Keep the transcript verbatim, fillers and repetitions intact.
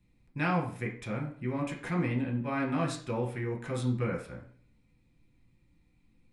Now, Victor, you are to come in and buy a nice doll for your cousin Bertha.